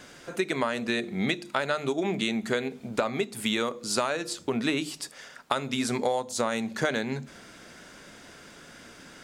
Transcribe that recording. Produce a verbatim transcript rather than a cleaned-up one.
der Gemeinde miteinander umgehen können, damit wir Salz und Licht an diesem Ort sein können.